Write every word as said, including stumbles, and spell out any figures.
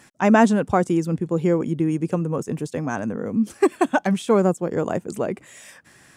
I imagine at parties when people hear what you do, you become the most interesting man in the room. I'm sure that's what your life is like.